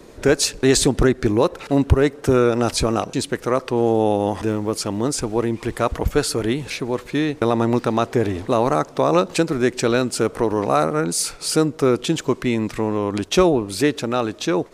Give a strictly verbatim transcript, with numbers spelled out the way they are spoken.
Este un proiect pilot, un proiect național. Inspectoratul de învățământ se vor implica profesorii și vor fi la mai multă materie. La ora actuală, Centrul de Excelență ProRurales sunt cinci copii într-un liceu, zece în alt liceu.